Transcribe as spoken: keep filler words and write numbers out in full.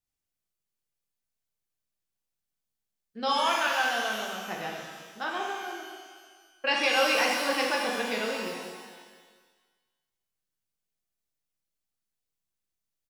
No, no, no, no, no, no, no, cállate. No, no, no, no, no. Prefiero vi ay, ¿cómo es el cuento? Prefiero vivir.